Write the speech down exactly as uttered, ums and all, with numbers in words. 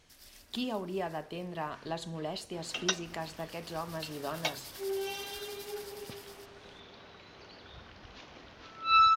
Qui hauria d'atendre les molèsties físiques d'aquests homes i dones?